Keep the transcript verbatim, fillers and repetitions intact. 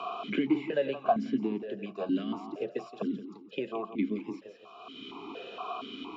traditionally considered to be the last epistle he wrote before his death.